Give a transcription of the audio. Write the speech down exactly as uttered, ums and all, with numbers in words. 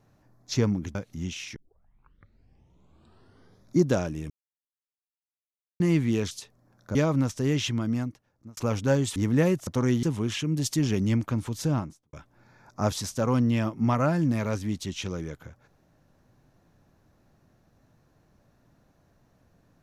чем где еще. И далее. Весть, я в настоящий момент наслаждаюсь, является, которое является высшим достижением конфуцианства, а всестороннее моральное развитие человека